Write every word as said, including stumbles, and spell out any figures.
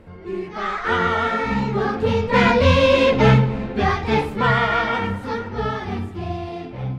Überall, wo Kinder leben, wird es Mord und Bullets geben.